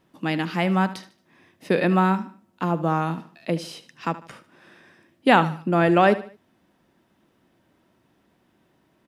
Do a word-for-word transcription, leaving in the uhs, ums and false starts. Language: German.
meine Heimat für immer, aber ich habe ja neue Leute.